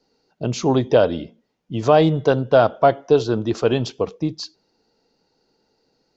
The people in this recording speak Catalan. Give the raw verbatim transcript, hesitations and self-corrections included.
en solitari i va intentar pactes amb diferents partits.